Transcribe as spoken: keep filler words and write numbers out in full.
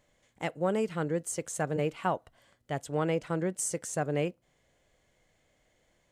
at one eight hundred, six seven eight, HELP. That's one eight hundred, six seven eight,